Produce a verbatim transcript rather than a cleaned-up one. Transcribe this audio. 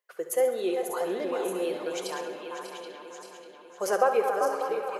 chwyceni jej kuchennymi umiejętnościami. Po zabawie w kuchni